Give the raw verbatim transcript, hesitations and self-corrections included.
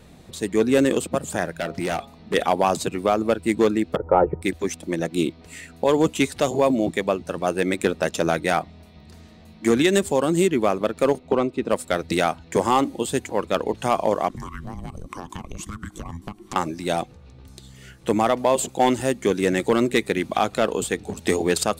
सेजोलिया ने उस पर फायर कर दिया। बेआवाज रिवाल्वर की गोली प्रकाश की पुष्ट में लगी और वो चीखता हुआ मुंह के बल दरवाजे में गिरता चला गया। जोलिया ने फौरन ही रिवाल्वर का रुख कुरन की तरफ कर दिया। चौहान उसे छोड़कर उठा और अपना रिवाल्वर उठाकर उसने भी कुरन पर तान लिया। तुम्हारा बॉस कौन है? जोलिया ने कुरन के करीब आकर उसे घूरते हुए सख्त